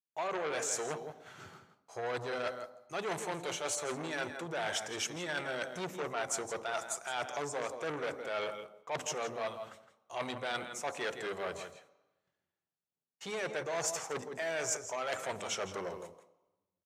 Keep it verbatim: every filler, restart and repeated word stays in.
arról lesz szó, hogy nagyon fontos az, hogy milyen tudást és milyen információkat át, át azzal a területtel kapcsolatban, amiben szakértő vagy. Hiheted azt, hogy ez a legfontosabb dolog?